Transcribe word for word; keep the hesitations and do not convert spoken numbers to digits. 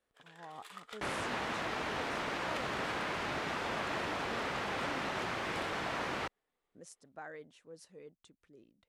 Oh, apples. Mister Burridge was heard to plead.